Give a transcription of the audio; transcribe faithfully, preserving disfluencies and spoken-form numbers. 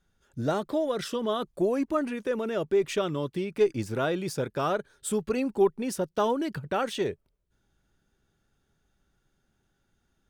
લાખો વર્ષોમાં કોઈ પણ રીતે મને અપેક્ષા નહોતી કે ઇઝરાયેલી સરકાર સુપ્રીમ કોર્ટની સત્તાઓને ઘટાડશે.